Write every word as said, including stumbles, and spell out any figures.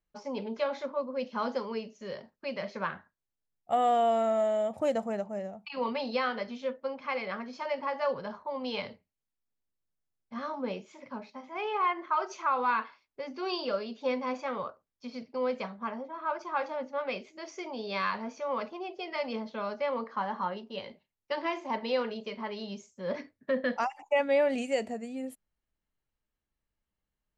是你们教室会不会调整位置？会的是吧？呃，会的，会的，会的。对我们一样的，就是分开的，然后就相当于他在我的后面。然后每次考试，他说：“哎呀，好巧啊！”呃，终于有一天，他向我就是跟我讲话了。他说：“好巧，好巧，怎么每次都是你呀？”他希望我天天见到你的时候，这样我考得好一点。刚开始还没有理解他的意思。啊，竟然没有理解他的意思。